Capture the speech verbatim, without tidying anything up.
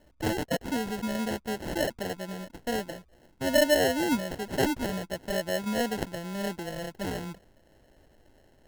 Cruises known that further than it further. Whether there is rumors that some planet that further is nobler than nobler to land.